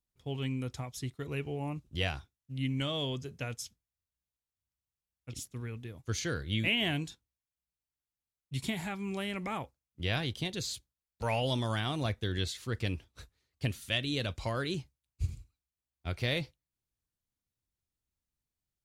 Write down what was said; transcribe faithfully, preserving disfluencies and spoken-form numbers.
holding the top secret label on. Yeah. You know that that's, that's the real deal. For sure. You And you can't have them laying about. Yeah, you can't just sprawl them around like they're just freaking confetti at a party. Okay?